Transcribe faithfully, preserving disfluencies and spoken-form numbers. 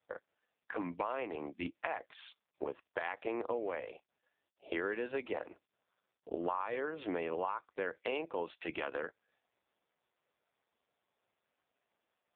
combining the X with backing away. Here it is again. Liars may lock their ankles together